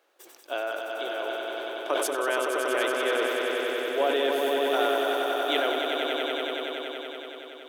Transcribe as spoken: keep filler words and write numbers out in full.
uh, you know, putzing around with the idea of what if, uh, you know,